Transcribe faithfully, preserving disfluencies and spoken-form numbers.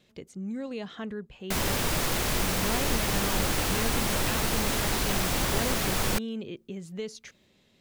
It's nearly a hundred pages. Right now, Americans are asking the question, what does this mean? Is this true?